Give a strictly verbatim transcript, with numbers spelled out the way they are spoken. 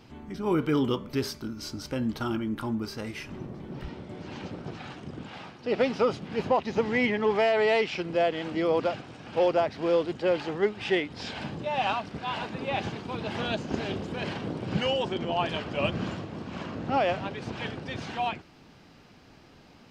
It's where we build up distance and spend time in conversation. So you think so, you spotted some regional variation then in the Audax world in terms of route sheets? Yeah, I, I, yes, it's probably the first, uh, first northern line I've done. Oh yeah. And it's, it did strike